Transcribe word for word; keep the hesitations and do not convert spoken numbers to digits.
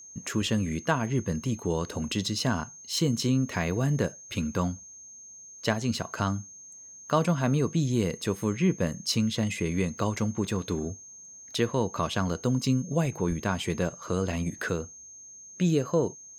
出生于大日本帝国统治之下，现今台湾的屏东。家境小康，高中还没有毕业就赴日本青山学院高中部就读，之后考上了东京外国语大学的荷兰语科。毕业后